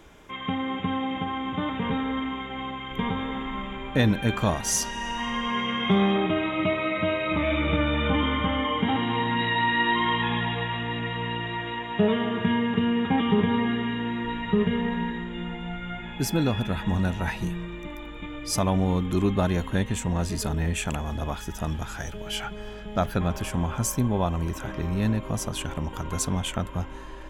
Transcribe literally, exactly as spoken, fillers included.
انعکاس. بسم الله الرحمن الرحیم. سلام و درود بر یکایک شما عزیزان شنونده، وقتتان بخیر باشه. در خدمت شما هستیم با برنامه تحلیلی انعکاس از شهر مقدس مشهد و